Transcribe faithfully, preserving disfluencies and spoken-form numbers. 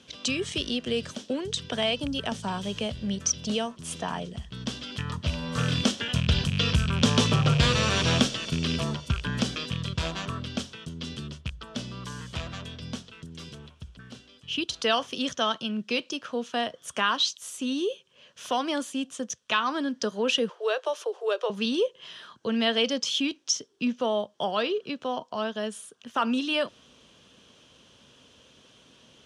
tiefe Einblicke und prägende Erfahrungen mit dir zu teilen. Heute darf ich hier in Göttinghofen zu Gast sein. Vor mir sitzen Carmen und Roger Huber von Huber Wein. Und wir reden heute über euch, über eure Familie.